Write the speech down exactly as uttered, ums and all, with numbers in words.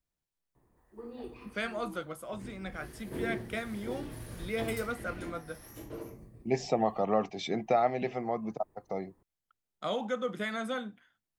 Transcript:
فاهم قصدك، بس قصدي انك هتسيب فيها كام يوم ليها هي بس قبل المادة. لسه ما قررتش، انت عامل ايه في المواد بتاعتك طيب؟ اهو الجدول بتاعي نزل.